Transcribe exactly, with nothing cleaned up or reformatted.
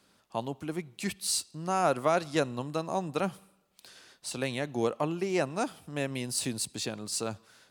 Han opplever Guds nærvær gjennom den andre. Så lenge jeg går alene med min synsbekjennelse,